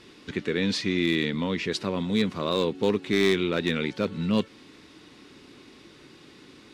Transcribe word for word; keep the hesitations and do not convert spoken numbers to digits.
que Terenci Moix estaba muy enfadado porque la Generalitat no